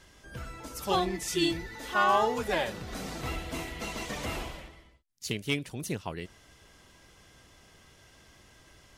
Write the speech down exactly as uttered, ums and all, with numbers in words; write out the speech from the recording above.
重庆好人，请听重庆好人。